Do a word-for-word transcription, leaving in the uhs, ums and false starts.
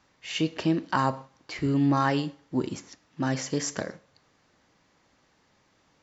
She came up to me with my sister.